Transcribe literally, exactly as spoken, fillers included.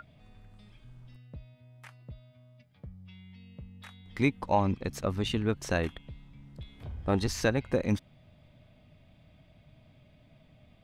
Click on its official website. Now just select the